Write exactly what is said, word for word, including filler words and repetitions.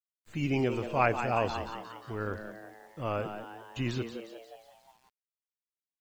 feeding of the five thousand, where uh, Jesus